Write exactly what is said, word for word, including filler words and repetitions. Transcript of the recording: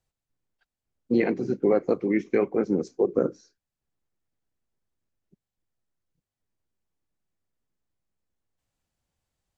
¿Y antes de tu gata tuviste otras mascotas?